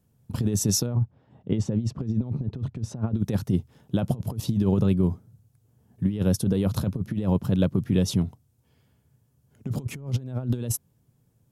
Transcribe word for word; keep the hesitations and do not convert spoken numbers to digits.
prédécesseur, et sa vice-présidente n'est autre que Sara Duterte, la propre fille de Rodrigo. Lui reste d'ailleurs très populaire auprès de la population. Le procureur général de la